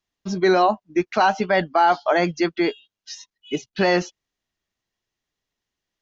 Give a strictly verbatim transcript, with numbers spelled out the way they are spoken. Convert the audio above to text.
Below, the classified verb or adjectives is placed.